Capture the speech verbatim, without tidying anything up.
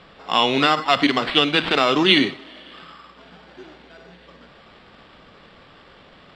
a una afirmación del senador Uribe.